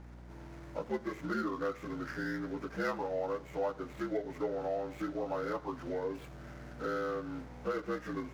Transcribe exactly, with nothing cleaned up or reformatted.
I put this meter next to the machine with the camera on it so I could see what was going on, see where my amperage was, and pay attention to